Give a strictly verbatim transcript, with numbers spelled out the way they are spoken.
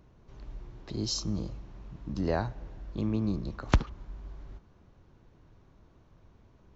песни для именинников